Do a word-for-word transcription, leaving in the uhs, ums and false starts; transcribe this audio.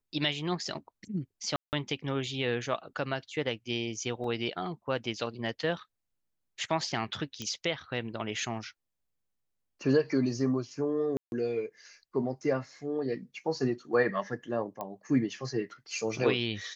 imaginons que c'est en- c'est encore une technologie euh, genre comme actuelle avec des zéros et des un, quoi, des ordinateurs. Je pense qu'il y a un truc qui se perd quand même dans l'échange. Tu veux dire que les émotions, le commenter à fond, il y a, tu penses qu'il y a des trucs. Ouais, bah en fait, là, on part en couille, mais je pense qu'il y a des trucs qui changeraient. Ouais. Oui,